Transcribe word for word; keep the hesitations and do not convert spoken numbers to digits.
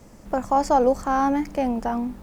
เปิดคอร์สสอนลูกค้าไหมเก่งจัง